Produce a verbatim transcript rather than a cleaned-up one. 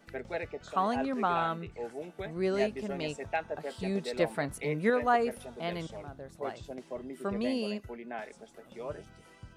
Calling your mom really can make a huge difference in your life and in your mother's life. For me,